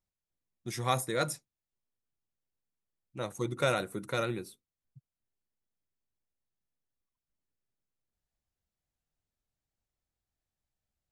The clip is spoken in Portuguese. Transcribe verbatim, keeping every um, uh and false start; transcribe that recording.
No churrasco, tá ligado? Não, foi do caralho, foi do caralho mesmo.